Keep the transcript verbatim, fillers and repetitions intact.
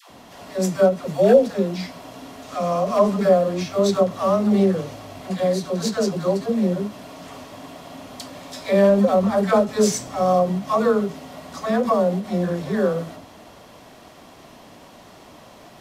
is that the voltage uh, of the battery shows up on the meter. Okay, so this has a built-in meter. And um, I've got this um, other clamp-on meter here